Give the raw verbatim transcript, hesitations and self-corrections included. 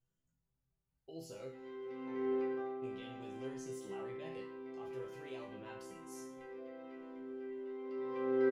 Also, again with lyricist Larry Beckett, after a three-album absence.